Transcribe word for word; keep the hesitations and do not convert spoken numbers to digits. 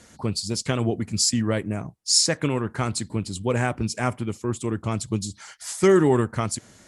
consequences. That's kind of what we can see right now. Second order consequences, what happens after the first order consequences, third order consequences.